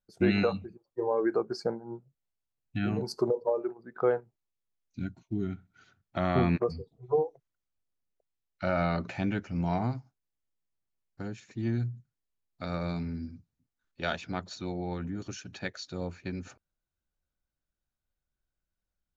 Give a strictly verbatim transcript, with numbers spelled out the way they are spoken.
Deswegen dachte ich, ich gehe mal wieder ein bisschen in, ja. in instrumentale Musik rein. Sehr cool. Ähm, was ist denn so? Äh, Kendrick Lamar höre ich viel. Ähm, ja, ich mag so lyrische Texte auf jeden Fall.